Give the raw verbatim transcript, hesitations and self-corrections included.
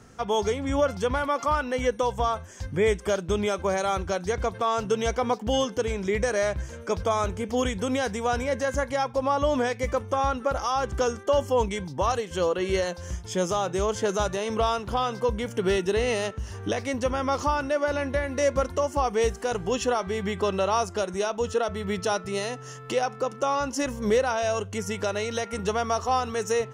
अब हो गई व्यूअर्स, जमैमा खान ने ये तोहफा भेजकर दुनिया को हैरान कर दिया। कप्तान दुनिया का मकबूल तरीन लीडर है, कप्तान की पूरी दुनिया दीवानी है। जैसा कि आपको मालूम है कि कप्तान पर आजकल तोहफों की बारिश हो रही है। शहजादे और शहजादियां इमरान खान को गिफ्ट भेज रहे हैं, लेकिन जमैमा खान ने वैलेंटाइन डे पर तोहफा भेजकर बुशरा बीबी को नाराज कर दिया। बुशरा बीबी चाहती हैं कि अब कप्तान सिर्फ मेरा है और किसी का नहीं, लेकिन जमैमा खान में से